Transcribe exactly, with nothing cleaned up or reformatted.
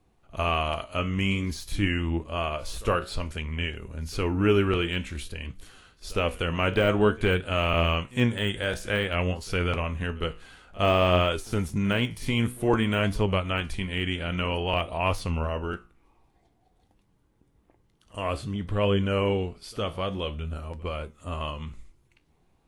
uh, a means to uh, start something new. And so really, really interesting stuff there. My dad worked at uh, N A S A. I won't say that on here, but uh, since nineteen forty-nine till about nineteen eighty, I know a lot. Awesome, Robert. Awesome. You probably know stuff I'd love to know, but um,